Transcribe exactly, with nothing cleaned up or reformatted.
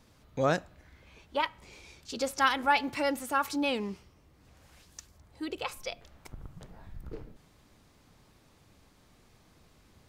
What? Yep, she just started writing poems this afternoon. Who'd have guessed it?